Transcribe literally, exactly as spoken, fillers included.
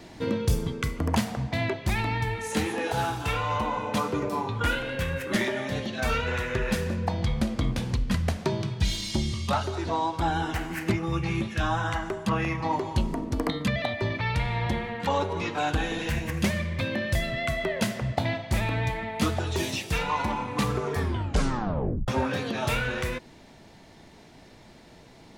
وقتی با من میمونی تنهاییمو باد میبره دوتا چشمام رو خونه کرده.